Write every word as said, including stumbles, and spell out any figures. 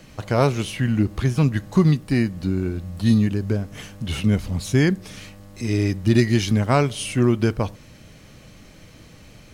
Carras, je suis le président du comité de Digne-les-Bains du Souvenir français et délégué général sur le département.